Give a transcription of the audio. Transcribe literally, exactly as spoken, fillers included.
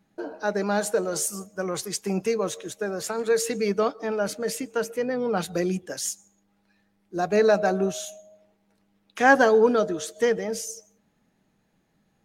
además de los, de los distintivos que ustedes han recibido, en las mesitas tienen unas velitas. La vela da luz. Cada uno de ustedes